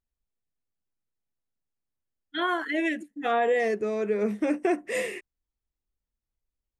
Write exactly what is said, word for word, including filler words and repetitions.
A, evet, fare, doğru.